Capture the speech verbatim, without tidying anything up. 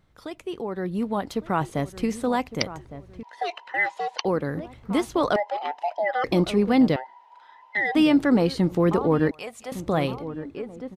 Click the order you want to process to select it. Click Process Order. This will open up the order entry window. The information for the order is displayed.